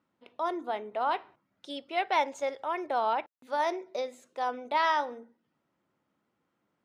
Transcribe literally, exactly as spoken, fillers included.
on one dot. Keep your pencil on dot. one is come down.